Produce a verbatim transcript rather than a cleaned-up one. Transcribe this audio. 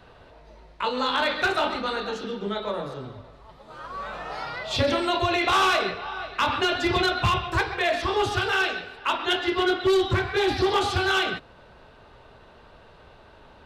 আল্লাহ আরেকটা জাতি বানাইতে শুধু গুনাহ করার জন্য। সেজন্য বলি ভাই, আপনার জীবনে পাপ থাকবে সমস্যা নাই, আপনার জীবনে ভুল থাকবে সমস্যা নাই,